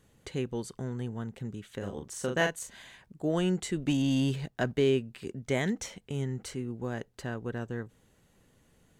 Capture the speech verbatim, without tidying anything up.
tables only one can be filled. So that's going to be a big dent into what uh, what other